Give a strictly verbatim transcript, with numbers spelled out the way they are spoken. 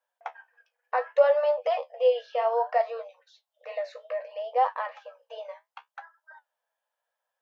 Actualmente dirige a Boca Juniors de la Superliga Argentina.